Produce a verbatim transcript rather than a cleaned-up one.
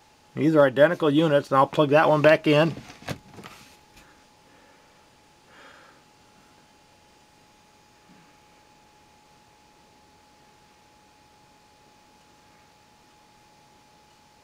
These are identical units, and I'll plug that one back in.